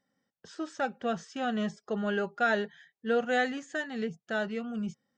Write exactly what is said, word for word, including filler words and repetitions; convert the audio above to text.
Sus actuaciones como local lo realiza en el Estadio Municipal